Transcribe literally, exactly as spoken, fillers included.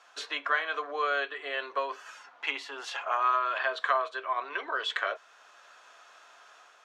The grain of the wood in both pieces uh, has caused it on numerous cuts.